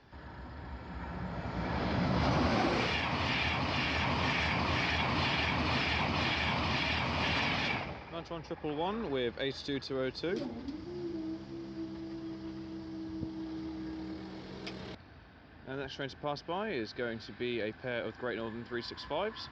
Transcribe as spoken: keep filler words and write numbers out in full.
Mantron triple one with eight two two oh two. And the next train to pass by is going to be a pair of Great Northern three sixty-fives.